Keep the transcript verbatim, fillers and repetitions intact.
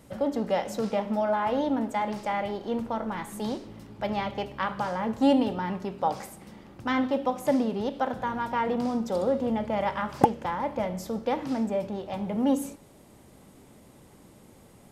Aku juga sudah mulai mencari-cari informasi penyakit apa lagi nih monkeypox. Monkeypox sendiri pertama kali muncul di negara Afrika dan sudah menjadi endemis